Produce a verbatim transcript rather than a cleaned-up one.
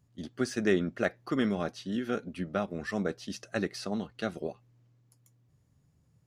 Il possédait une plaque commémorative du baron Jean-Baptiste Alexandre Cavrois.